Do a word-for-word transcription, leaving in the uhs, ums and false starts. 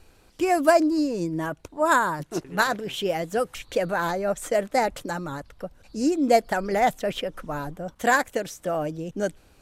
Piewanina, płacz, babusi jedzok śpiewają, serdeczna matko. Inne tam lecą się kładą, traktor stoi. No